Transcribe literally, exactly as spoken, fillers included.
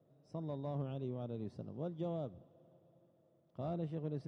صلى الله عليه وعلى آله وسلم. والجواب قال شيخ الإسلام